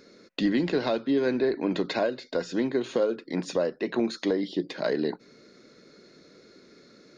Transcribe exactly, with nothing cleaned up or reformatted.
Die Winkelhalbierende unterteilt das Winkelfeld in zwei deckungsgleiche Teile.